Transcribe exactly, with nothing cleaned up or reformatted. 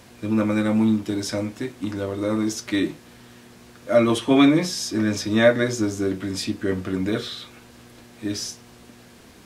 de una manera muy interesante, y la verdad es que a los jóvenes el enseñarles desde el principio a emprender es